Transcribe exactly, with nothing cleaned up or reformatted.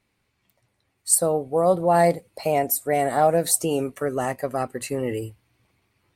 So Worldwide Pants ran out of steam for lack of opportunity.